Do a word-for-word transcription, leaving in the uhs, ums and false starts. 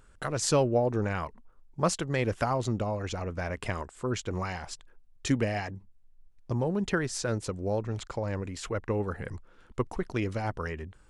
Gotta sell Waldron out. Must have made a thousand dollars out of that account, first and last. Too bad. A momentary sense of Waldron's calamity swept over him, but quickly evaporated.